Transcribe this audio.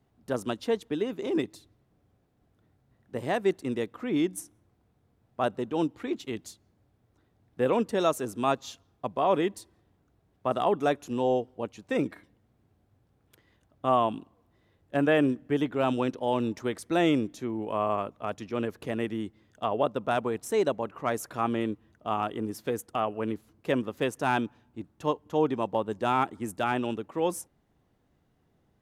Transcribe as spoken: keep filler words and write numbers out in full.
Does my church believe in it? They have it in their creeds, but they don't preach it. They don't tell us as much about it, but I would like to know what you think. Um, and then Billy Graham went on to explain to, uh, uh, to John F. Kennedy uh, what the Bible had said about Christ coming uh, in his first, uh, when he came the first time. He to told him about the di his dying on the cross.